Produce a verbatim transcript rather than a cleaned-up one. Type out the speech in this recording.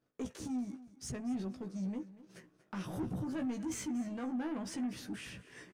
et qui s'amuse, entre guillemets, à reprogrammer des cellules normales en cellules souches.